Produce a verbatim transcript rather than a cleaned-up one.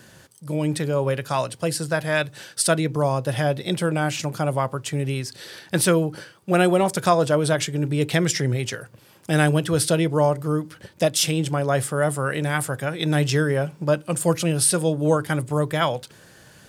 going to go away to college, places that had study abroad, that had international kind of opportunities. And so when I went off to college, I was actually going to be a chemistry major. And I went to a study abroad group that changed my life forever in Africa, in Nigeria. But unfortunately, a civil war kind of broke out.